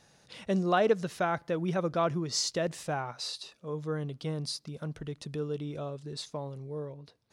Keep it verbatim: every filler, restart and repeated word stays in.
In light of the fact that we have a God who is steadfast over and against the unpredictability of this fallen world,